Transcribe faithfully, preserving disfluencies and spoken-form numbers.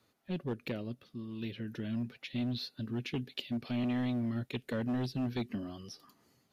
Edward Gallop later drowned, but James and Richard became pioneering market gardeners and vignerons.